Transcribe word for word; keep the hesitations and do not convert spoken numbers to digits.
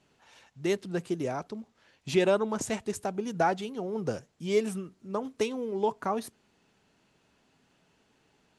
dentro daquele átomo, gerando uma certa estabilidade em onda. E eles não têm um local